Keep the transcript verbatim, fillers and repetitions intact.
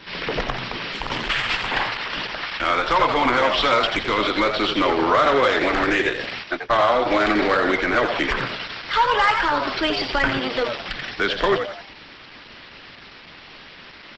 Now, the telephone helps us because it lets us know right away when we're needed, and how, when, and where we can help people. How would I call the police if I needed them? This post...